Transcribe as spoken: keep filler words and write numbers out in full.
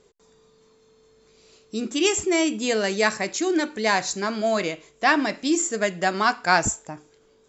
интересное дело я хочу на пляж на море там описывать дома каста